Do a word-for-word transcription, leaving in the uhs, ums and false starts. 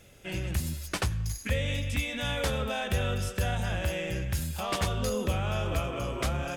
Played in a rubber dub style. All the wow, wow, wow, wow.